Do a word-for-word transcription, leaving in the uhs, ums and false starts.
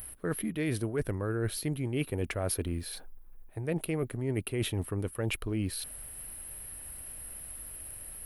For a few days the Wither murder seemed unique in atrocities, and then came a communication from the French police.